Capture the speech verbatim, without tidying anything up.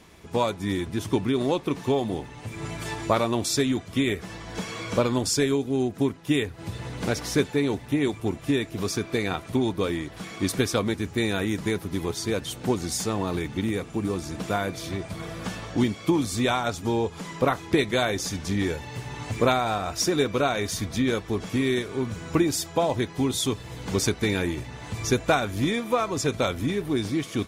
pode descobrir um outro como, para não sei o quê, para não sei o, o porquê, mas que você tenha o quê, o porquê, que você tenha tudo aí, especialmente tenha aí dentro de você a disposição, a alegria, a curiosidade, o entusiasmo para pegar esse dia, para celebrar esse dia, porque o principal recurso você tem aí. Você está viva, você está vivo, existe o